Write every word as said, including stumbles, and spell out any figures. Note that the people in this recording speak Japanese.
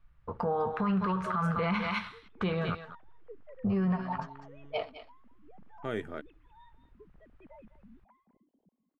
こうポイントをつかんでっていういうなんか、はいはい。